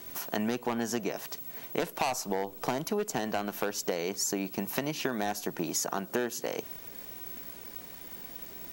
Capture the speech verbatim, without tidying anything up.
and make one as a gift. If possible, plan to attend on the first day so you can finish your masterpiece on Thursday.